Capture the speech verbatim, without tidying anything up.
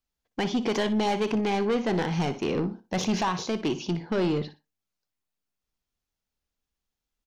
Mae hi gyda'r meddyg newydd yna heddiw, felly falle bydd hi'n hwyr.